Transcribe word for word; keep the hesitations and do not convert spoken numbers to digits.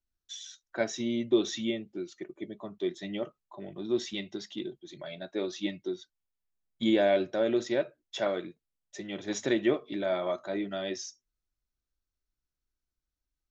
casi doscientos, creo que me contó el señor, como unos doscientos kilos, pues imagínate doscientos, y a alta velocidad, chao, el señor se estrelló y la vaca de una vez